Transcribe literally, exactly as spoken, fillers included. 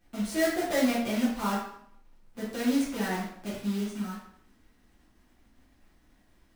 Observe the turnip in the pot. The turnip is glad that he is not.